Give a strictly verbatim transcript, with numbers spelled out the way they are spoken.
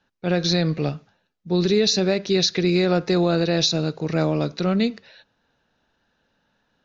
Per exemple, voldria saber qui escrigué la teua adreça de correu electrònic